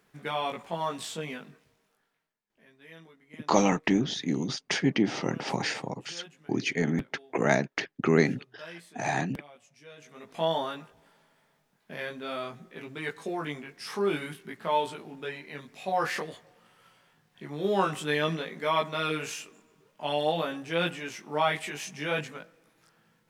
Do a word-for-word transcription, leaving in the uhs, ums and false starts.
God upon sin. Color tubes use three different phosphores, which emit red, green, and God's judgment upon, and uh, it'll be according to truth because it will be impartial. He warns them that God knows all and judges righteous judgment.